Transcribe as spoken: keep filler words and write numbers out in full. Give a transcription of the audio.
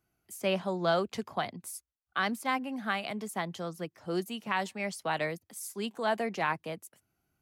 say hello to Quince. I'm snagging high-end essentials like cozy cashmere sweaters, sleek leather jackets,